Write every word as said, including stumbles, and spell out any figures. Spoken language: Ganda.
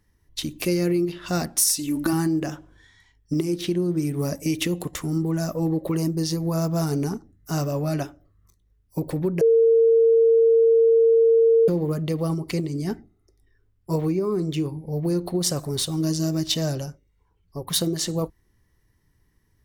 ki Caring Hearts Uganda n'ekiruubirirwa eky'okutumbula obukulembeze bw'abaana abawala okubudda obulwadde bwa mukenenya obuyonjo obwekuusa ku nsonga z'abakyala okusomesebwa